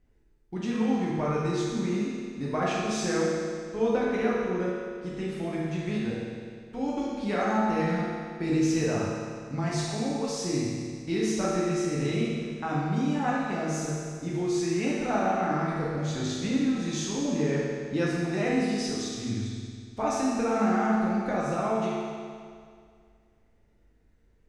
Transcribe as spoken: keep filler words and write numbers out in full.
O dilúvio para destruir, debaixo do céu, toda a criatura que tem fôlego de vida. Tudo o que há na terra perecerá. Mas com você estabelecerei a minha aliança, e você entrará na arca com seus filhos e sua mulher, e as mulheres de seus filhos. Faça entrar na arca um casal de